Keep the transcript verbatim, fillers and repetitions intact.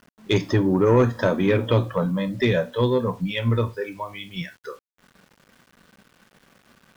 Este buró está abierto actualmente a todos los miembros del movimiento.